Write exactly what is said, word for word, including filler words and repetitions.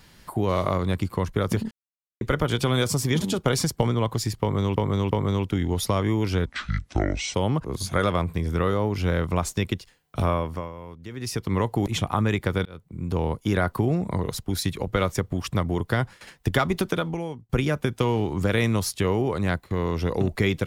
a v nejakých konšpiráciách. Prepáč, ja som si, vieš, čo presne spomenul, ako si spomenul, spomenul, spomenul tú Jugosláviu, že čítal som z relevantných zdrojov, že vlastne keď v deväťdesiatom roku išla Amerika teda do Iraku spustiť operácia Púštna búrka, tak aby to teda bolo prijaté tou verejnosťou nejak, že OK,